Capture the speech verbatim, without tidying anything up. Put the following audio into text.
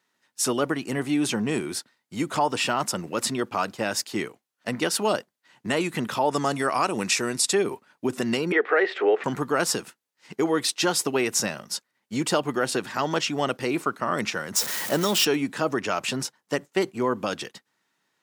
Celebrity interviews or news, you call the shots on what's in your podcast queue. And guess what? Now you can call them on your auto insurance too with the Name Your Price tool from Progressive. It works just the way it sounds. You tell Progressive how much you want to pay for car insurance, and they'll show you coverage options that fit your budget.